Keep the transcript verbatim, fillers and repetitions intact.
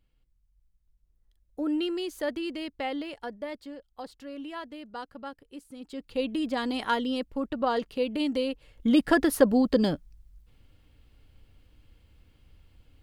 उन्निमीं सदी दे पैह्‌ले अद्धै च आस्ट्रेलिया दे बक्ख बक्ख हिस्सें च खेढी जाने आह्‌लियें फुटबाल खेढें दे लिखत सबूत न।